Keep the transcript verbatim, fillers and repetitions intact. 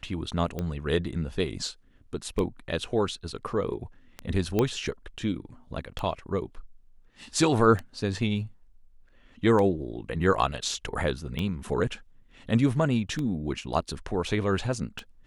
he was not only red in the face, but spoke as hoarse as a crow, and his voice shook, too, like a taut rope. "Silver," says he, "you're old, and you're honest, or has the name for it, and you've money, too, which lots of poor sailors hasn't,